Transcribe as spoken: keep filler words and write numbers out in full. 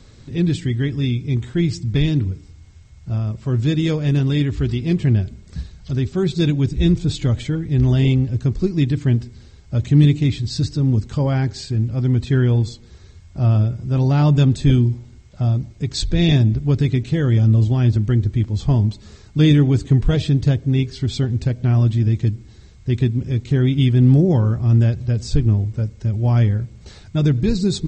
The industry greatly increased bandwidth uh, for video and then later for the internet. Uh, they first did it with infrastructure in laying a completely different uh, communication system with coax and other materials uh, that allowed them to uh, expand what they could carry on those lines and bring to people's homes. Later, with compression techniques for certain technology, they could they could uh, carry even more on that, that signal, that, that wire. Now, their business